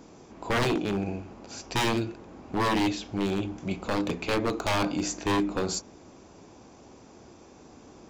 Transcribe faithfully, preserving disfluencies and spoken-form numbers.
Calling in still worries me because the cable car is still constant.